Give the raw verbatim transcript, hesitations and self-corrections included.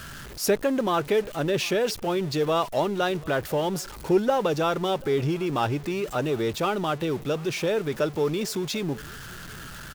Second market અને SharesPoint જેવા online platforms ખુલ્લા બજારમાં પેઢીની માહિતી અને વેચાણ માટે ઉપલબ્ધ શેર વિકલ્પોની સૂચિ મૂકે છે.